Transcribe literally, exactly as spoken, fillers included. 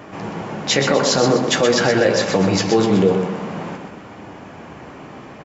Check out some choice highlights from his post below.